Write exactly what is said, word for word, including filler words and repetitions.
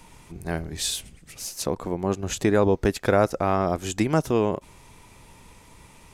neviem, celkovo možno štyri alebo päť krát a vždy ma to